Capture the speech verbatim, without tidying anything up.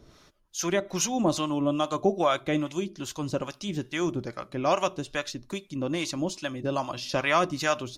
Suryaku Suma sõnul on aga kogu aeg käinud võitlus konservatiivsete jõududega, kelle arvates peaksid kõik Indoneesia moslemid elama šariaadi seadus,